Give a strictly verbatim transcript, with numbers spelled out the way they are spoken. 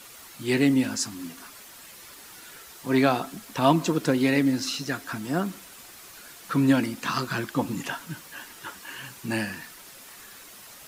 예레미야서입니다. 우리가 다음 주부터 예레미야서 시작하면 금년이 다 갈 겁니다. 네.